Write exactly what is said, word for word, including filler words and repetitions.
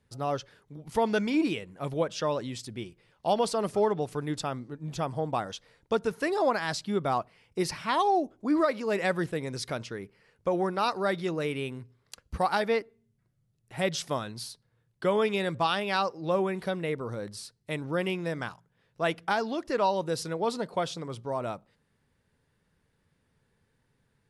dollars from the median of what Charlotte used to be. Almost unaffordable for new-time new-time home buyers. But the thing I want to ask you about is how we regulate everything in this country, but we're not regulating private hedge funds going in and buying out low-income neighborhoods and renting them out. Like, I looked at all of this, and it wasn't a question that was brought up.